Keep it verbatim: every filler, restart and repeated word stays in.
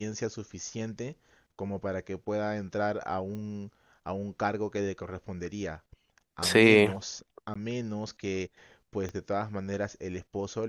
experiencia suficiente como para que pueda entrar a un, a un cargo que le correspondería, a Sí, menos, a menos que, pues de todas maneras, el esposo